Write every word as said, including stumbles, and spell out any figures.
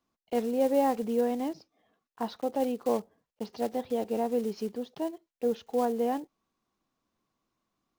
Erliebeak dioenez, askotariko estrategiak erabili zituzten eskualdean.